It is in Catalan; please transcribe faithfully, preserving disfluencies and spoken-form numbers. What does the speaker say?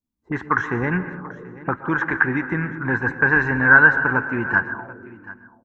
sis procedents: factures que acreditin les despeses generades per l'activitat.